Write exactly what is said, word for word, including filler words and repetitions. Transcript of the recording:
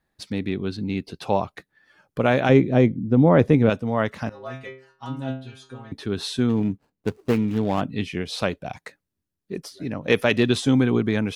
maybe it was a need to talk. But I, I, I the more I think about it, the more I kind of like it. I'm not just going to assume the thing you want is your site back. It's, you know, if I did assume it, it would be under